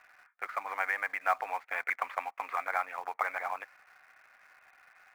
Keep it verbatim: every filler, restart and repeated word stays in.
tak samozrejme vieme byť nápomocní aj pri tom samotnom zameraní alebo premeraní.